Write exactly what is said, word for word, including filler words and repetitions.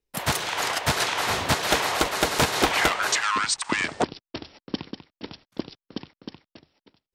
Counter-terrorists win.